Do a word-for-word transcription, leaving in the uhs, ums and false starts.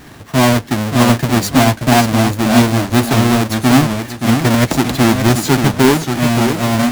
relatively small capacity is the user this O L E D screen. You can exit to this circuit board and um,